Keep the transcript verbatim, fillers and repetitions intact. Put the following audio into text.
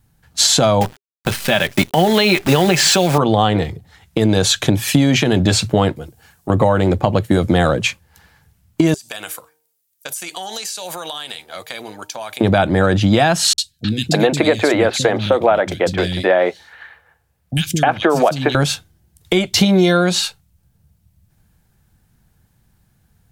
so pathetic. The only, the only silver lining in this confusion and disappointment regarding the public view of marriage is Bennifer. That's the only silver lining, okay, when we're talking about marriage. Yes. And then to, and then get, to, get to it, yesterday, I'm so glad I could get to it today. After, After what? Years, eighteen years